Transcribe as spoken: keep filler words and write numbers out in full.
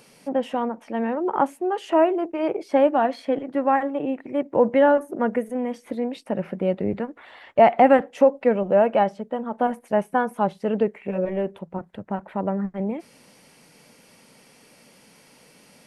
Ben de şu an hatırlamıyorum ama aslında şöyle bir şey var. Shelley Duvall'le ilgili o biraz magazinleştirilmiş tarafı diye duydum. Ya evet, çok yoruluyor gerçekten. Hatta stresten saçları dökülüyor böyle topak topak falan hani.